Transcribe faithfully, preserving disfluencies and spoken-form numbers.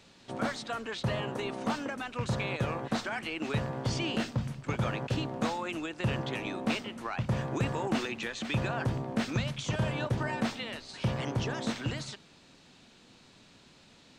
First, understand the fundamental scale, starting with C. We're going to keep going with it until you get it right. We've only just begun. Make sure you practice and just listen.